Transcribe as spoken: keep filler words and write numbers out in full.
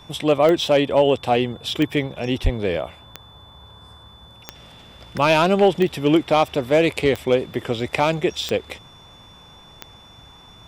must live outside all the time, sleeping and eating there. My animals need to be looked after very carefully because they can get sick.